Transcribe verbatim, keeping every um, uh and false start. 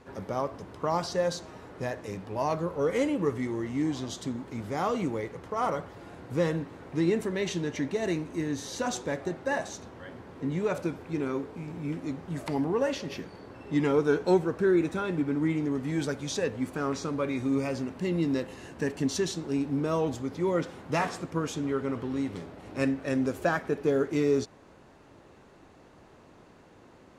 about the process that a blogger or any reviewer uses to evaluate a product, then the information that you're getting is suspect at best. Right. And you have to, you know, you, you form a relationship. You know, that over a period of time, you've been reading the reviews, like you said, you found somebody who has an opinion that, that consistently melds with yours. That's the person you're going to believe in. And, and the fact that there is